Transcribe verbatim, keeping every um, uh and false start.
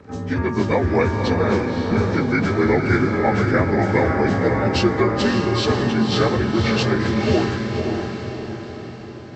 King of the Beltway, today, conveniently located on the Capitol Beltway at exit thirteen of seventeen seventy Ritchie Station Court.